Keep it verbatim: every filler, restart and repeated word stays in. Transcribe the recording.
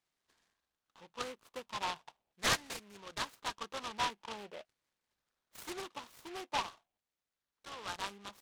ここへ来てから何年にも出したことのない声で、閉めた閉めたと笑いまし